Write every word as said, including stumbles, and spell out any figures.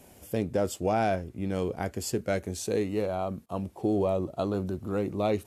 I think that's why, you know, I could sit back and say, yeah, I'm, I'm cool. I, I lived a great life.